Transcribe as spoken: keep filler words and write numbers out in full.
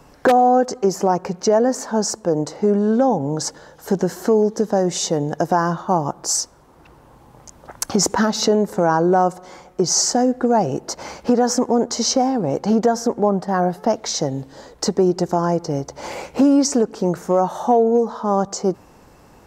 God is like a jealous husband who longs for the full devotion of our hearts. His passion for our love is so great, he doesn't want to share it. He doesn't want our affection to be divided. He's looking for a wholehearted